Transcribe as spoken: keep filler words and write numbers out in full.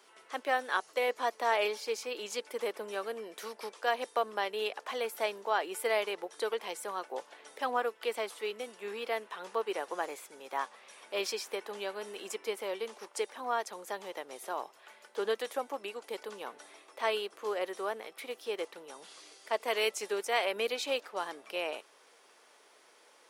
한편 압델 파타 엘시시 이집트 대통령은 두 국가 해법만이 팔레스타인과 이스라엘의 목적을 달성하고 평화롭게 살 수 있는 유일한 방법이라고 말했습니다. 엘시시 대통령은 이집트에서 열린 국제평화 정상회담에서 도널드 트럼프 미국 대통령, 타이이프 에르도안 튀르키예 대통령, 카타르의 지도자 에미르 셰이크와 함께